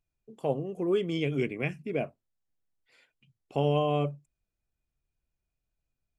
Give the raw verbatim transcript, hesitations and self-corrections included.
ของคุณลุยมีอย่างอื่นอีกไหมที่แบบพอ